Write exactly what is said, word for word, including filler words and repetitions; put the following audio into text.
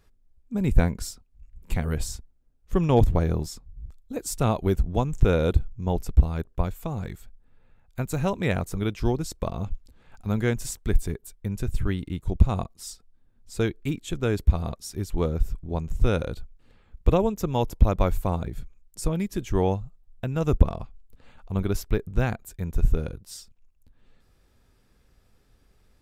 Many thanks, Cerys, from North Wales. Let's start with one third multiplied by five. And to help me out, I'm going to draw this bar and I'm going to split it into three equal parts. So each of those parts is worth one third. But I want to multiply by five, so I need to draw another bar. And I'm going to split that into thirds.